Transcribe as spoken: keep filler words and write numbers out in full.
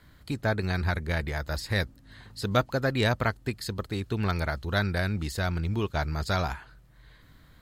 kita dengan harga di atas head. Sebab kata dia praktik seperti itu melanggar aturan dan bisa menimbulkan masalah.